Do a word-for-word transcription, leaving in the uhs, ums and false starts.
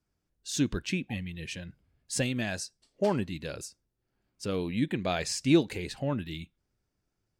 super cheap ammunition, same as Hornady does. So you can buy steel case Hornady